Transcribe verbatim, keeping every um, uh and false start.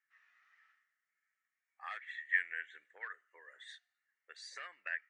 Oxygen is important for us, but some bacteria